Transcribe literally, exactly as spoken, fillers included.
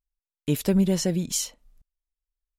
Eftermiddagsavis